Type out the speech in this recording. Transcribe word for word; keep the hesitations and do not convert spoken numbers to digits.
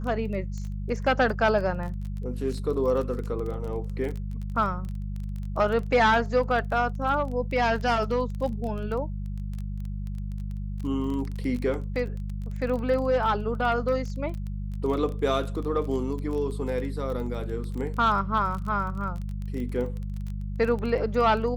हरी मिर्च, इसका तड़का लगाना है। अच्छा, इसका दोबारा तड़का लगाना है, ओके। हाँ, और प्याज जो कटा था वो प्याज डाल दो, उसको भून लो। हम्म ठीक है। फिर फिर उबले हुए आलू डाल दो इसमें। तो मतलब प्याज को थोड़ा भून लूं कि वो सुनहरी सा रंग आ जाए उसमें। हाँ हाँ हाँ हाँ ठीक है। फिर उबले जो आलू